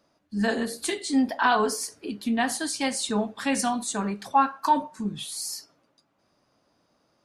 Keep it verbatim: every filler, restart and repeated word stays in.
The Student House est une association présente sur les trois campus.